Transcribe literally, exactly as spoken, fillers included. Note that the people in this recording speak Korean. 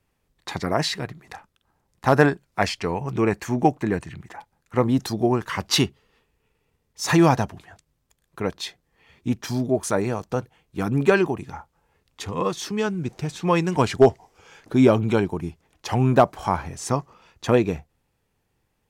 찾아라 시간입니다. 다들 아시죠? 노래 두 곡 들려드립니다. 그럼 이 두 곡을 같이 사유하다 보면, 그렇지, 이 두 곡 사이에 어떤 연결고리가 저 수면 밑에 숨어 있는 것이고, 그 연결고리 정답화해서 저에게